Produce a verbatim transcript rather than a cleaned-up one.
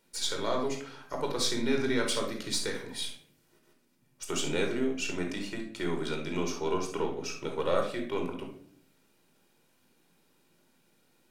της Ελλάδος από τα συνέδρια ψαλτικής τέχνης. Στο συνέδριο συμμετείχε και ο Βυζαντινός χορός Τρόγος, με χωράρχη τον Πρωτο...